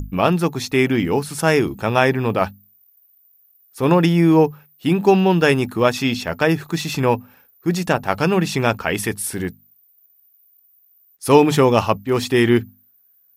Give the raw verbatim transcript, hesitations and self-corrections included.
満足している様子さえ伺えるのだ。その理由を貧困問題に詳しい社会福祉士の藤田貴則氏が解説する。総務省が発表している